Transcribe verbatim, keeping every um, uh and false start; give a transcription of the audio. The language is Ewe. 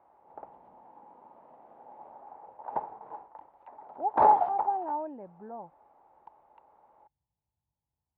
Woƒe aʋalawo le blɔ.